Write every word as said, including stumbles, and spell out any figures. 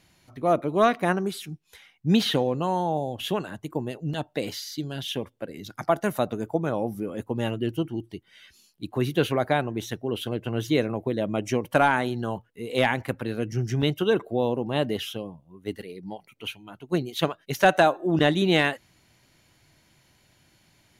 particolare per quello del cannabis, mi sono suonati come una pessima sorpresa, a parte il fatto che, come ovvio e come hanno detto tutti, il quesito sulla cannabis e quello sull'eutanasia erano quelli a maggior traino e, e anche per il raggiungimento del quorum, e adesso vedremo tutto sommato. Quindi insomma è stata una linea